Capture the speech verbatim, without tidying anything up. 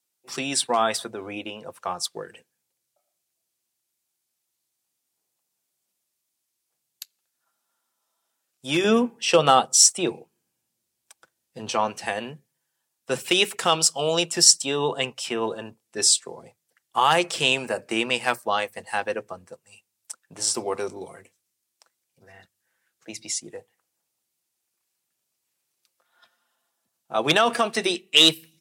Please rise for the reading of God's Word. You shall not steal. In John ten, the thief comes only to steal and kill and destroy. I came that they may have life and have it abundantly. This is the word of the Lord. Amen. Please be seated. Uh, we now come to the eighth